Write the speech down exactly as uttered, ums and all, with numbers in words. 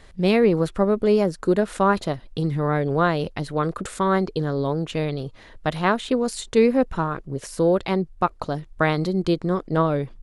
Mary was probably as good a fighter in her own way as one could find in a long journey, but how she was to do her part with sword and buckler Brandon did not know.